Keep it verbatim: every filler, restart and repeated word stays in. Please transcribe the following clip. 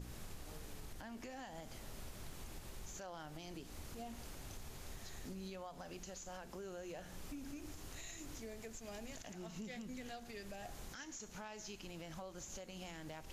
I'm good. So, uh, Mandy. Yeah? You won't let me touch the hot glue, will you? You want to get some on you? Okay, I can help you with that. I'm surprised you can even hold a steady hand after